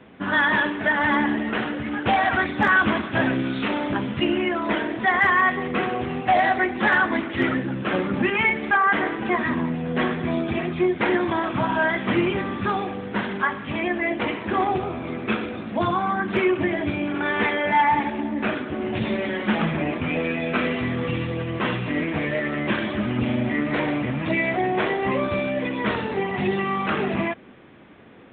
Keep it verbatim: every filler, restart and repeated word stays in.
Every time we touch, I feel sad. Every time we do, I reach for the sky. Can't you feel my heart beat so? I can't let it go. Want you in my life.